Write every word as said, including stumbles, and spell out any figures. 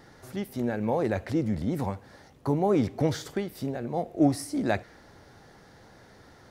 Finalement, est la clé du livre, comment il construit finalement aussi la